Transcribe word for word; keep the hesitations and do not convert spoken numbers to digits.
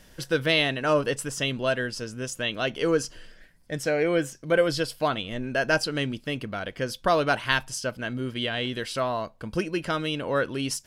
there's the van, and oh, it's the same letters as this thing. Like it was, and so it was, but it was just funny, and that, that's what made me think about it, because probably about half the stuff in that movie I either saw completely coming, or at least